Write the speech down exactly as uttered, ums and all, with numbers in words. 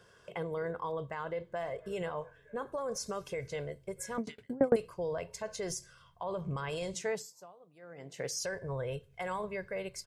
and learn all about it. But, you know, not blowing smoke here, Jim. It, it sounds really cool, like touches all of my interests, all of your interests, certainly, and all of your great experience.